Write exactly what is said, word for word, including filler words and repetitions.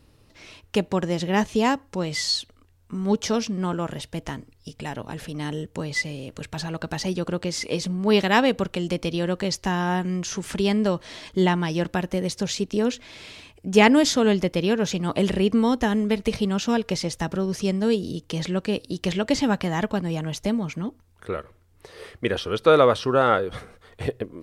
que por desgracia pues muchos no lo respetan y claro, al final pues, eh, pues pasa lo que pasa y yo creo que es, es muy grave porque el deterioro que están sufriendo la mayor parte de estos sitios ya no es solo el deterioro, sino el ritmo tan vertiginoso al que se está produciendo y, y qué es lo que y qué es lo que se va a quedar cuando ya no estemos, ¿no? Claro. Mira, sobre esto de la basura,